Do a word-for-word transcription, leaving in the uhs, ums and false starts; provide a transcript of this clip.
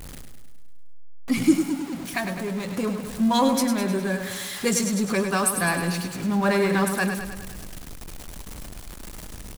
Cara, eu tenho um monte de medo da, desse tipo de coisa da Austrália. Acho que não moraria na Austrália